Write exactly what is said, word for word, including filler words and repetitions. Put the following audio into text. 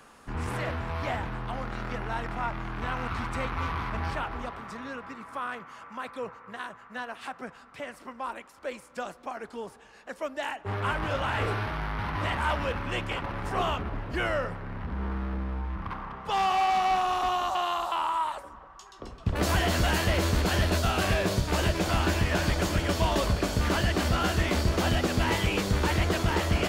She said, yeah, I want you to get a lollipop, and I want you to take me and chop me up into little bitty fine micro, not, not a hyper panspermatic space dust particles. And from that, I realized that I would lick it from your balls! I let the money, I let the money, I let the money, I lick it from your balls. I let the money, I let the money, I let the money,